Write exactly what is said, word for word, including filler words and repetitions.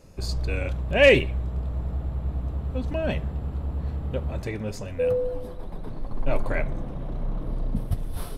Just, uh... Hey! That was mine. Nope, I'm taking this lane now. Oh, crap.